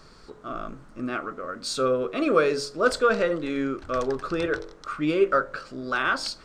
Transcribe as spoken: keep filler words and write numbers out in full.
um, in that regard. So anyways, let's go ahead and do, uh, we'll create our, create our class.